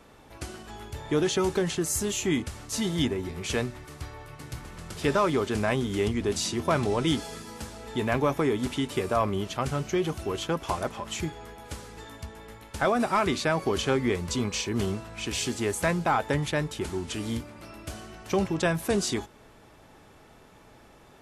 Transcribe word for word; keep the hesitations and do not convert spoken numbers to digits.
有的时候更是思绪、记忆的延伸。铁道有着难以言喻的奇幻魔力，也难怪会有一批铁道迷常常追着火车跑来跑去。台湾的阿里山火车远近驰名，是世界三大登山铁路之一。中途站奋起